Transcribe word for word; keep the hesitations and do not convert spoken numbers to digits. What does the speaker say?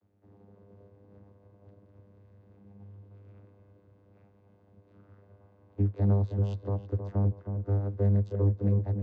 You can also stop the trunk, uh, when it's opening and